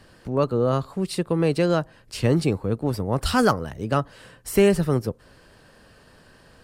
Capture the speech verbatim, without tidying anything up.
播个搿个呼气国美籍个前景回顾辰光太长了，伊讲三十分钟。